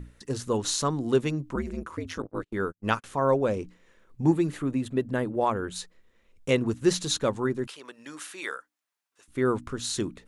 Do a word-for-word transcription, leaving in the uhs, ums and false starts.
as though some living, breathing creature were here, not far away, moving through these midnight waters. And with this discovery, there came a new fear, the fear of pursuit.